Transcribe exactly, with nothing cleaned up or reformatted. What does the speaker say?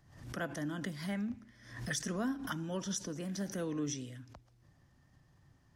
Prop de Nottingham, es trobà amb molts estudiants de teologia.